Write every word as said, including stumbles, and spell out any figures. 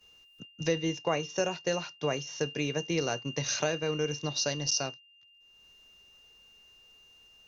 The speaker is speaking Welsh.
Fe fydd gwaith yr adeiladwaith y brif adeilad yn dechrau fewn yr wythnosau nesaf.